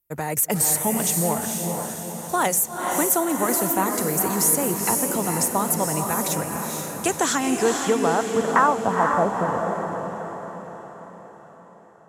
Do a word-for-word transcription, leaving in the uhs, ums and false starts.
bags, and so much more. Plus, Quince only works with factories that use safe, ethical, and responsible manufacturing. Get the high-end goods you'll love without the high price tag.